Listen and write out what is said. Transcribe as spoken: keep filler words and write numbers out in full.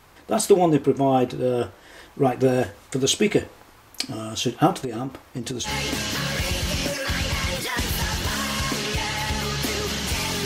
That's the one they provide uh, right there for the speaker. Uh, so out of the amp into the speaker.